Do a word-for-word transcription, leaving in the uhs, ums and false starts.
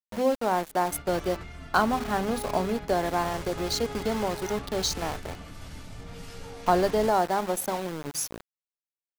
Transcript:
برد رو از دست داده، اما هنوز امید داره برنده بشه. دیگه موضوع رو کش نده. حالا دل آدم واسه اون میسوزه.